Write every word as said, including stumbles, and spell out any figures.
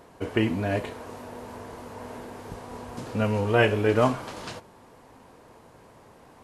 A beaten egg, and then we'll lay the lid on.